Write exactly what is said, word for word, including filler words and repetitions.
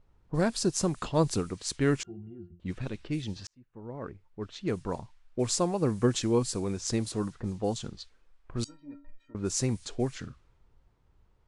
Perhaps at some concert of spiritual music you've had occasion to see Ferrari, or Chiabra, or some other virtuoso in the same sort of convulsions, presenting a picture of the same torture.